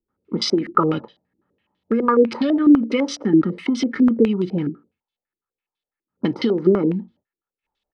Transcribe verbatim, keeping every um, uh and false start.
receive God. We are eternally destined to physically be with him. Until then,